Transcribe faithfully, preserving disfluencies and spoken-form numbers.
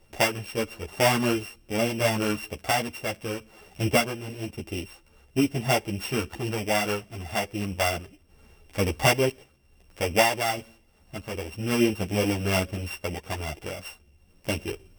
partnerships with farmers, landowners, the private sector, and government entities, we can help ensure cleaner water and a healthy environment for the public, for wildlife, and for those millions of little Americans that will come after us. Thank you.